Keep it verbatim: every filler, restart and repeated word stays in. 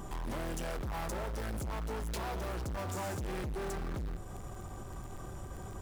Мы не торопимся, пусть подождет водитель.